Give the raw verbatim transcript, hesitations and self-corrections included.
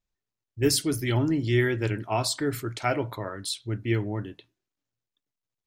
This was the only year that an Oscar for title cards would be awarded.